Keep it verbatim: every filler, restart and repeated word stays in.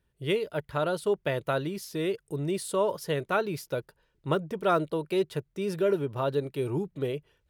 ये अठारह सौ पैंतालीस से उन्नीस सौ सैंतालीस तक मध्य प्राँतों के छत्तीसगढ़ विभाजन के रूप में